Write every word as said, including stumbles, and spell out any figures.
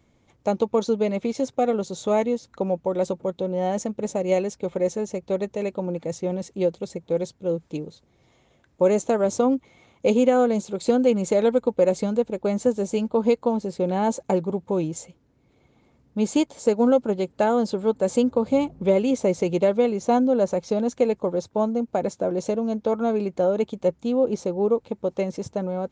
tanto por sus beneficios para los usuarios como por las oportunidades empresariales que ofrece el sector de telecomunicaciones y otros sectores productivos. Por esta razón, he girado la instrucción de iniciar la recuperación de frecuencias de cinco G concesionadas al Grupo I C E. MISIT, según lo proyectado en su ruta cinco G, realiza y seguirá realizando las acciones que le corresponden para establecer un entorno habilitador equitativo y seguro que potencie esta nueva